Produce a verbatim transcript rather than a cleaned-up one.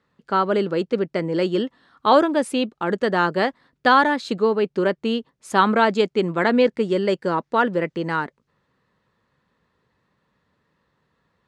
காவலில் வைத்துவிட்ட நிலையில், அவுரங்கசீப் அடுத்ததாக தாரா ஷிகோவைத் துரத்தி சாம்ராஜ்யத்தின் வடமேற்கு எல்லைக்கு அப்பால் விரட்டினார்.